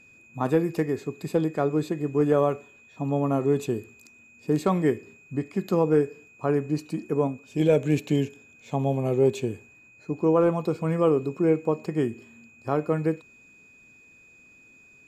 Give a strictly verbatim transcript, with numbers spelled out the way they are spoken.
মাঝারি থেকে শক্তিশালী কালবৈশাখী বয়ে যাওয়ার সম্ভাবনা রয়েছে। সেই সঙ্গে বিক্ষিপ্তভাবে ভারী বৃষ্টি এবং শিলাবৃষ্টির সম্ভাবনা রয়েছে। শুক্রবারের মতো শনিবারও দুপুরের পর থেকেই ঝাড়খণ্ডের